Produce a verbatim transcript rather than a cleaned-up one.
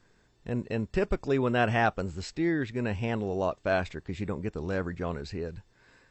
And, and typically when that happens, the steer is going to handle a lot faster because you don't get the leverage on his head.